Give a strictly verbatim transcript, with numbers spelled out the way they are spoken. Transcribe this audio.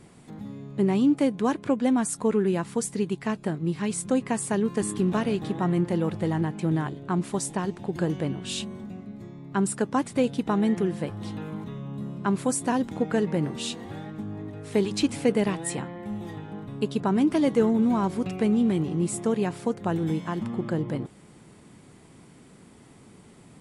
Înainte, doar problema scorului a fost ridicată. Mihai Stoica salută schimbarea echipamentelor de la Național. Am fost alb cu gălbenuș. Am scăpat de echipamentul vechi. Am fost alb cu gălbenuș. Felicit federația. Echipamentele de ou nu a avut pe nimeni în istoria fotbalului alb cu gălben.